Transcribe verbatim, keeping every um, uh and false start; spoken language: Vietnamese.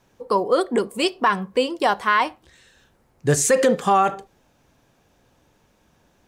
Cựu ước được viết bằng tiếng Do Thái. The second part